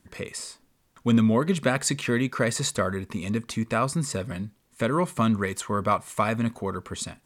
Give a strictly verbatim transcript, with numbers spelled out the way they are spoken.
pace. When the mortgage-backed security crisis started at the end of two thousand seven, federal fund rates were about five and a quarter percent.